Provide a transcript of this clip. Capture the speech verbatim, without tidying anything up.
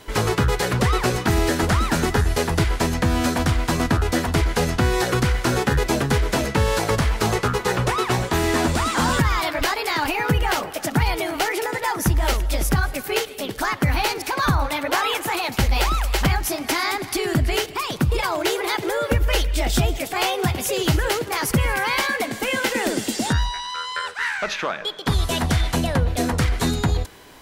Let's try it.